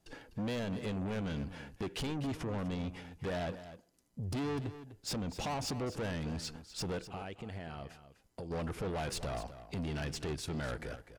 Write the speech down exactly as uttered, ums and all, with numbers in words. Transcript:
men and women that came before me that did some impossible things so that I can have a wonderful lifestyle in the United States of America.